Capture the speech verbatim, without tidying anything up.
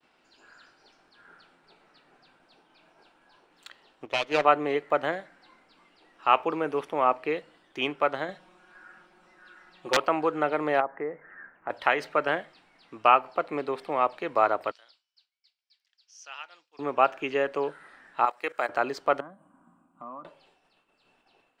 गाजियाबाद में एक पद है, हापुड़ में दोस्तों आपके तीन पद हैं, गौतम बुद्ध नगर में आपके अट्ठाईस पद हैं, बागपत में दोस्तों आपके बारह पद हैं। सहारनपुर में बात की जाए तो आपके पैंतालीस पद हैं और